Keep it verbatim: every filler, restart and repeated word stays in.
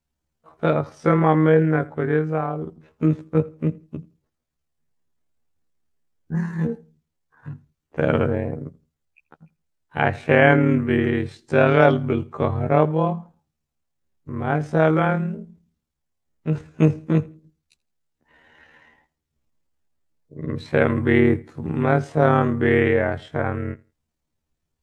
أخصمها منك وتزعل. تمام. عشان بيشتغل بالكهرباء مثلا. عشان بيت مثلا بي عشان